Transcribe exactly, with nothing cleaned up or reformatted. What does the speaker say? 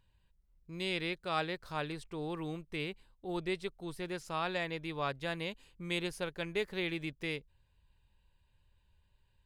न्हेरे काले खाल्ली स्टोर रूम ते ओह्दे च कुसै दे साह् लैने दी अबाजा ने मेरे सरकंढे खड़ेरी दित्ते।